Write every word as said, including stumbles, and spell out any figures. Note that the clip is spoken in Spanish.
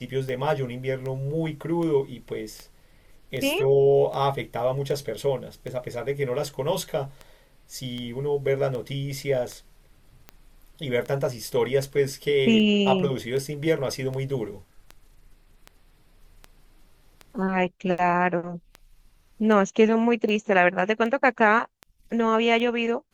principios de mayo, un invierno muy crudo, y pues esto ¿Sí? ha afectado a muchas personas, pues a pesar de que no las conozca, si uno ve las noticias y ver tantas historias pues que sí. ha producido este invierno, ha sido muy duro. Ay, claro. No, es que eso es muy triste, la verdad. Te cuento que acá no había llovido